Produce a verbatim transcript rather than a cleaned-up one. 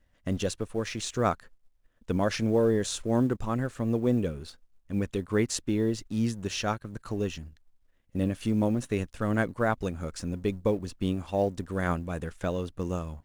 and just before she struck, the Martian warriors swarmed upon her from the windows, and with their great spears eased the shock of the collision, and in a few moments they had thrown out grappling hooks and the big boat was being hauled to ground by their fellows below.